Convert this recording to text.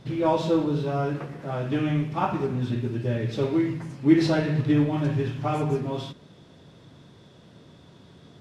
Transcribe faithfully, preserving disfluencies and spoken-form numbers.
He also was uh, uh, doing popular music of the day, so we, we decided to do one of his probably most